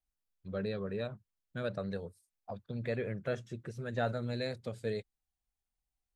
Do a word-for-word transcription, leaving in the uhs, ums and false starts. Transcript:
बढ़िया बढ़िया। मैं बताऊँ देखो, अब तुम कह रहे हो इंटरेस्ट किस में ज्यादा मिले, तो फिर